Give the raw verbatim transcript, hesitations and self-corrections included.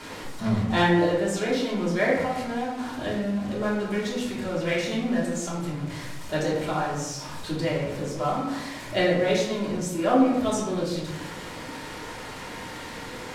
And uh, this racing was very popular uh, among the British, because racing, that is something that applies today as well. Uh, rationing is the only possibility to